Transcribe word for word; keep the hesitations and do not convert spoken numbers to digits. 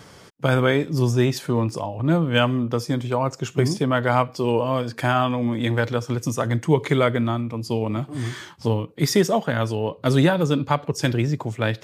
By the way, so sehe ich es für uns auch. Ne? Wir haben das hier natürlich auch als Gesprächsthema mhm. gehabt. So, oh, keine Ahnung, irgendwer hat das letztens Agenturkiller genannt und so. Ne? Mhm. So, ich sehe es auch eher so. Also ja, da sind ein paar Prozent Risiko vielleicht